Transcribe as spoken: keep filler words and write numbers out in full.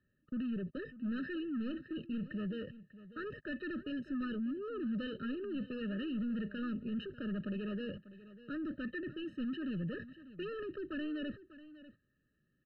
குடியிருப்பு நகரின் மேற்கில் இருக்கிறது. அந்த கட்டடத்தில் சுமார் முன்னூறு முதல் ஐநூறு பேர் வரை இருந்திருக்கலாம் என்று கருதப்படுகிறது. அந்த கட்டடத்தை சென்றடைவது தீயணைப்பு படையினருக்கு